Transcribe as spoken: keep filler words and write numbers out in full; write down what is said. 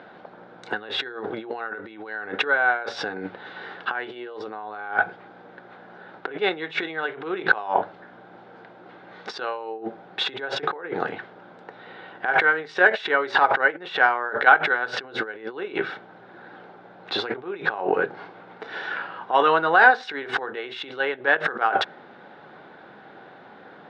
Unless you're, you want her to be wearing a dress and high heels and all that. But again, you're treating her like a booty call. So she dressed accordingly. After having sex, she always hopped right in the shower, got dressed, and was ready to leave. Just like a booty call would. Although in the last three to four days, she'd lay in bed for about